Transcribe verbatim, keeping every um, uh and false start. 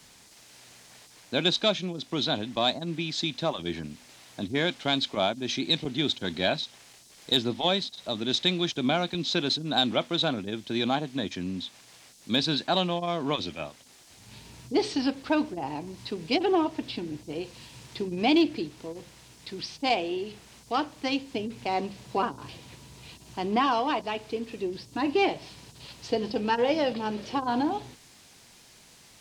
Their discussion was presented by N B C Television, and here, transcribed as she introduced her guest, is the voice of the distinguished American citizen and representative to the United Nations, Missus Eleanor Roosevelt. This is a program to give an opportunity to many people to say what they think and why. And now I'd like to introduce my guest, Senator Murray of Montana.